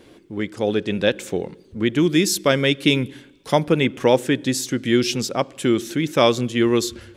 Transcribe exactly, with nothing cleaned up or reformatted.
we call it in that form. We do this by making company profit distributions up to three thousand euros